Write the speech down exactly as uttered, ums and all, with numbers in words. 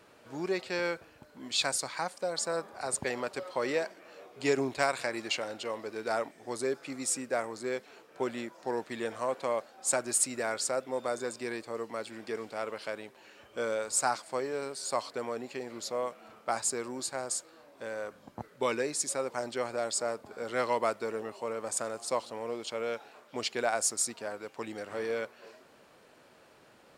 بوره که شصت و هفت درصد از قیمت پایه گرونتر خریدش رو انجام بده. در حوزه پی وی سی، در حوزه پلی پروپیلن ها تا صد و سی درصد ما بعضی از گریت ها رو مجبوریم گرونتر بخریم. سقف های ساختمانی که این روزها بحث روز هست بالای سیصد و پنجاه درصد رقابت داره میخوره و صنعت ساختمان رو دچار مشکل اساسی کرده. پلیمرهای